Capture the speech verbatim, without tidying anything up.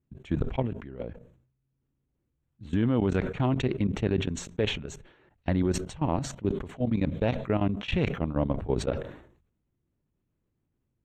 to the Politburo. Zuma was a counterintelligence specialist, and he was tasked with performing a background check on Ramaphosa.